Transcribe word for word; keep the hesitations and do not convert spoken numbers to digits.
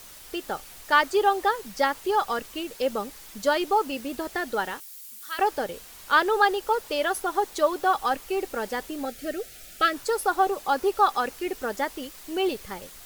ସ୍ଥିତ କାଜିରଙ୍ଗା ଜାତୀୟ ଅର୍କିଡ୍ ଏବଂ ଜୈବ ବିବିଧତା ଦ୍ୱାରା ଭାରତରେ ଆନୁମାନିକ ତେରଶହ ଚଉଦ ଅର୍କିଡ୍ ପ୍ରଜାତି ମଧ୍ୟରୁ ପାଞ୍ଚଶହରୁ ଅଧିକ ଅର୍କିଡ୍ ପ୍ରଜାତି ମିଳିଥାଏ।